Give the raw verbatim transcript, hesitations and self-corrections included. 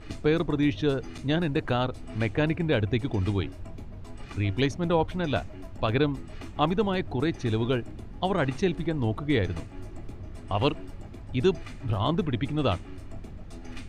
Spare പ്രതീക്ഷിച്ച് ഞാൻ എൻ്റെ കാർ മെക്കാനിക്കിൻ്റെ അടുത്തേക്ക് കൊണ്ടുപോയി. റീപ്ലേസ്മെൻ്റ് ഓപ്ഷനല്ല, പകരം അമിതമായ കുറേ ചിലവുകൾ അവർ അടിച്ചേൽപ്പിക്കാൻ നോക്കുകയായിരുന്നു. അവർ ഇത് ഭ്രാന്ത് പിടിപ്പിക്കുന്നതാണ്.